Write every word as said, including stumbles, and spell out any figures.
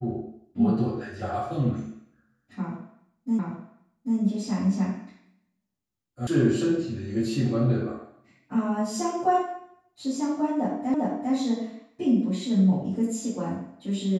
不，我嗯，躲在夹缝里。好，那好，那你就想一想，呃是身体的一个器官，对吧？啊、相关是相关的，但的，但是并不是某一个器官，就是